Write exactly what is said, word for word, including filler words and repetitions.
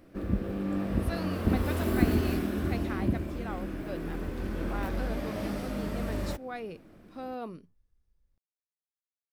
ซึ่งมันก็จะไปคล้ายๆกับที่เราเกิดมาเมื่อกี้ว่าเออตัวเมนเทอร์มีเนี่ยมันช่วยเพิ่ม